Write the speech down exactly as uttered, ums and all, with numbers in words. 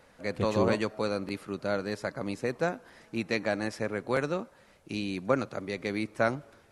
Que Qué todos chulo. ellos puedan disfrutar de esa camiseta y tengan ese recuerdo. Y bueno, también que vistan